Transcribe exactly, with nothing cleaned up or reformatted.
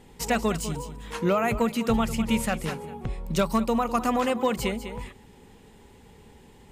চেষ্টা করছি, লড়াই করছি তোমার স্মৃতির সাথে। যখন তোমার কথা মনে পড়ছে